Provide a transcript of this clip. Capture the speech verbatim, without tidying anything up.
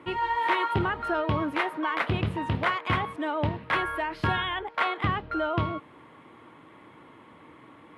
Head to my toes, yes, my kicks is white as snow. Yes, I shine and I glow.